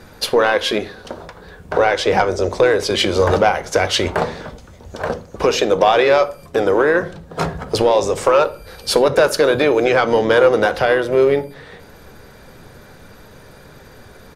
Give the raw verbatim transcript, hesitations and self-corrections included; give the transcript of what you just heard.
So we're actually we're actually having some clearance issues on the back. It's actually pushing the body up in the rear as well as the front. So what that's going to do when you have momentum and that tire's moving,